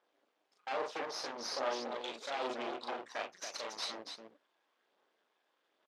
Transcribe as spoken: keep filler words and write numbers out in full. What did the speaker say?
Alfredson signed a five-year contract extension.